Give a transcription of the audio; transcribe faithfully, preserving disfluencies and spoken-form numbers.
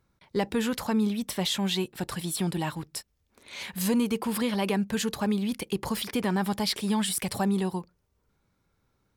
La Peugeot trois mille huit va changer votre vision de la route. Venez découvrir la gamme Peugeot trois mille huit et profitez d'un avantage client jusqu'à trois mille euros.